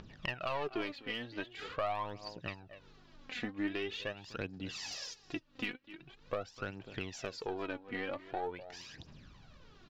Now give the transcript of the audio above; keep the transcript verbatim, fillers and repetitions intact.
and all to experience the trials and tribulations a destitute person faces over the period of four weeks.